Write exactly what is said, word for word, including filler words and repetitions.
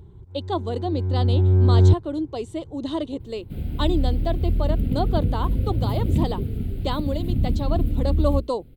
एका वर्गमित्राने माझ्याकडून पैसे उधार घेतले आणि नंतर ते परत न करता तो गायब झाला. त्यामुळे मी त्याच्यावर भडकलो होतो.